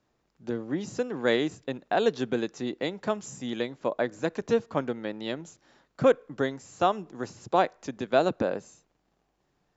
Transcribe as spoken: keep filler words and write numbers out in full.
The recent raise in eligibility income ceiling for executive condominiums could bring some respite to developers